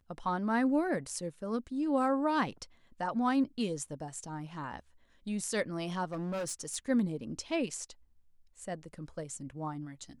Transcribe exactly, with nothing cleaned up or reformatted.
"Upon my word, Sir Philip, you are right. That wine is the best I have. You certainly have a most discriminating taste," said the complacent wine merchant.